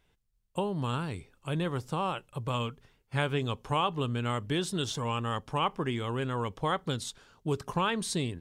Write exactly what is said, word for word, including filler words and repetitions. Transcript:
Oh my, I never thought about having a problem in our business or on our property or in our apartments with crime scene.